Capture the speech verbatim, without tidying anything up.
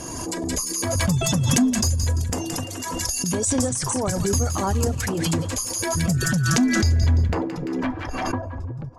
This is a Score Weaver audio preview.